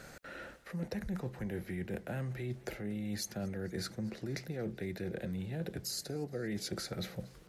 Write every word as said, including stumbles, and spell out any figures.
From a technical point of view, the M P three standard is completely outdated, and yet it's still very successful.